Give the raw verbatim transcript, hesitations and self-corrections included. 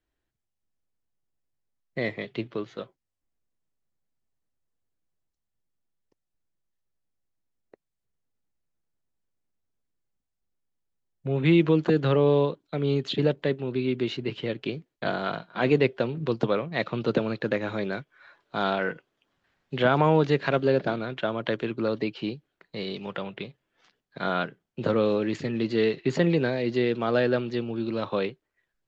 হ্যাঁ, হ্যাঁ, ঠিক বলছো। মুভি বলতে ধরো আমি থ্রিলার টাইপ মুভি বেশি দেখি আর কি। আহ আগে দেখতাম বলতে পারো, এখন তো তেমন একটা দেখা হয় না। আর ড্রামাও যে খারাপ লাগে তা না, ড্রামা টাইপের গুলাও দেখি এই মোটামুটি। আর ধরো রিসেন্টলি যে রিসেন্টলি না, এই যে মালায়ালাম যে মুভিগুলা হয়,